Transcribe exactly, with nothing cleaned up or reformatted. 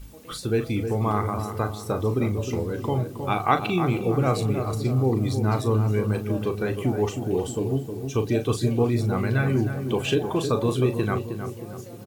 Svätý pomáha stať sa dobrým človekom? A akými obrazmi a symbolmi znázorňujeme túto tretiu božskú osobu? Čo tieto symboly znamenajú? To všetko sa dozviete na